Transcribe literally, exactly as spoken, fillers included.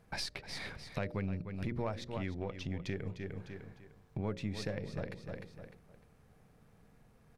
ask, like when, like when people ask you what do you do, what do you say? Like, like